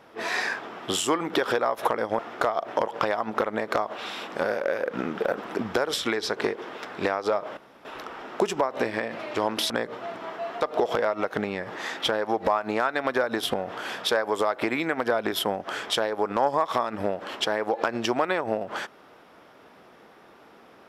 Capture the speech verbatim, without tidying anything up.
जुल्म के ख़िलाफ़ खड़े होने का और क़याम करने का दर्स ले सके। लिहाजा कुछ बातें हैं जो हमने तब को ख्याल रखनी है, चाहे वो बानियान मजालिस हों, चाहे वो ज़ाकिरीन मजालिस हों, चाहे वो नौहा खान हों, चाहे वो अंजुमनें हों।